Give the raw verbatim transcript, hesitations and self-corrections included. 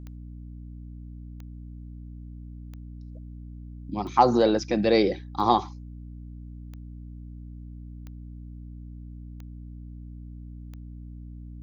محافظة الإسكندرية. أها.